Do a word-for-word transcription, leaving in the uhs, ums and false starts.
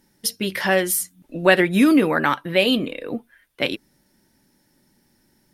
because whether you knew or not, they knew that you